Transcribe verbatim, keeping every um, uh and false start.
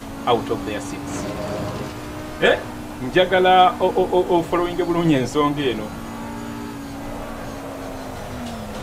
out of their seats. Eh? Njagala o following bulungi ensonga eno.